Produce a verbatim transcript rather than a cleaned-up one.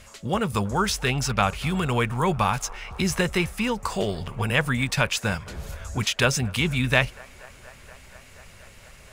One of the worst things about humanoid robots is that they feel cold whenever you touch them, which doesn't give you that